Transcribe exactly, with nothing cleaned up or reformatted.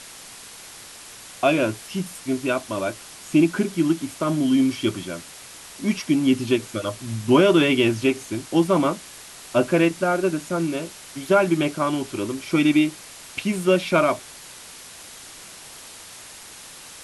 Aga hiç sıkıntı yapma bak. Seni kırk yıllık İstanbulluymuş yapacağım. Üç gün yetecek sana. Doya doya gezeceksin. O zaman akaretlerde de senle güzel bir mekana oturalım. Şöyle bir pizza şarap